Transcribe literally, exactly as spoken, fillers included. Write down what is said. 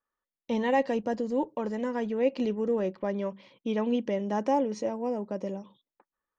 Enarak aipatu du ordenagailuek liburuek baino iraungipen data luzeagoa daukatela.